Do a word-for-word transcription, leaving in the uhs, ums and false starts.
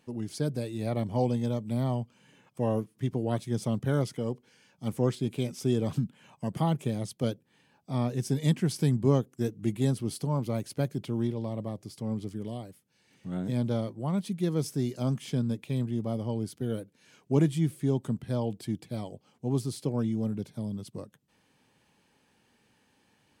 that we've said that yet. I'm holding it up now for people watching us on Periscope. Unfortunately, you can't see it on our podcast, but uh, it's an interesting book that begins with storms. I expected to read a lot about the storms of your life. Right. And uh, why don't you give us the unction that came to you by the Holy Spirit? What did you feel compelled to tell? What was the story you wanted to tell in this book?